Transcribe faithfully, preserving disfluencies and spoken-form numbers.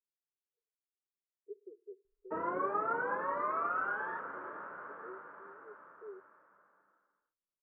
This was the third.